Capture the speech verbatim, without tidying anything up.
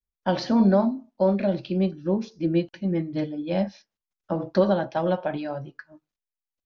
El seu nom honra el químic rus Dmitri Mendeléiev, autor de la taula periòdica.